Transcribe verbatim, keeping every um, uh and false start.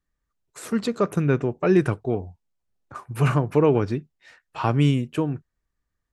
술집 같은 데도 빨리 닫고, 뭐라, 뭐라고 하지? 밤이 좀